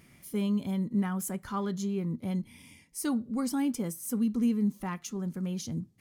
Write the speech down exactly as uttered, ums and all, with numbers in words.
thing, and now psychology. And, and so we're scientists, so we believe in factual information.